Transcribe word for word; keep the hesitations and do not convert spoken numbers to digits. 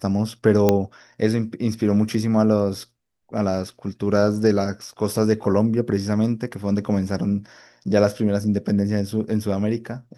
Estamos, pero eso in- inspiró muchísimo a los, a las culturas de las costas de Colombia, precisamente, que fue donde comenzaron ya las primeras independencias en, Su- en Sudamérica.